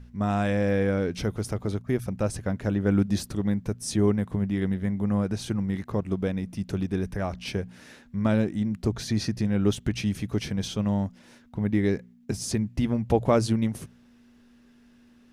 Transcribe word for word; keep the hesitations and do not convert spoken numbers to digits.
ma è, cioè questa cosa qui è fantastica anche a livello di strumentazione, come dire, mi vengono, adesso non mi ricordo bene i titoli delle tracce, ma in Toxicity nello specifico ce ne sono, come dire, sentivo un po' quasi un inf-